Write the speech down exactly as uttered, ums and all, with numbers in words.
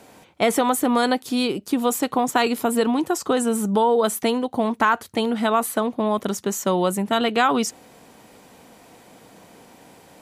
Essa é uma semana que, que você consegue fazer muitas coisas boas, tendo contato, tendo relação com outras pessoas. Então é legal isso.